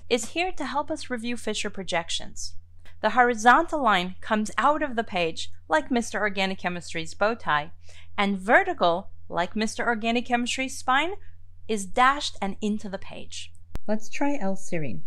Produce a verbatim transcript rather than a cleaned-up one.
is here to help us review Fisher projections. The horizontal line comes out of the page, like Mister Organic Chemistry's bow tie, and vertical, like Mister Organic Chemistry's spine, is dashed and into the page. Let's try L-serine.